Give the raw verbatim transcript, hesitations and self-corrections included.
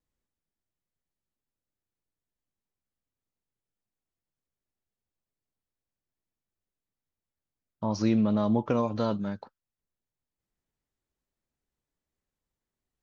عظيم، انا ممكن اروح دهب معاكم.